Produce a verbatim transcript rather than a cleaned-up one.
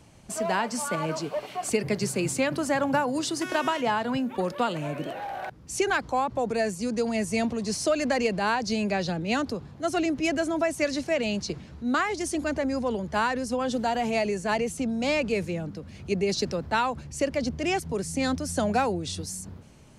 Cidade sede. Cerca de seiscentos eram gaúchos e trabalharam em Porto Alegre. Se na Copa o Brasil deu um exemplo de solidariedade e engajamento, nas Olimpíadas não vai ser diferente. Mais de cinquenta mil voluntários vão ajudar a realizar esse mega evento. E deste total, cerca de três por cento são gaúchos.